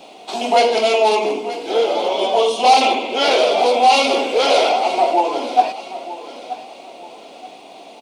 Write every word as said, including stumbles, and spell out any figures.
Igbo Igbo Swanu, Igbo Mwanu,